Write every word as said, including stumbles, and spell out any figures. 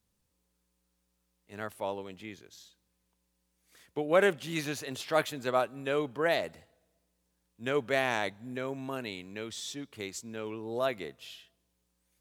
in our following Jesus. But what if Jesus' instructions about no bread, no bag, no money, no suitcase, no luggage?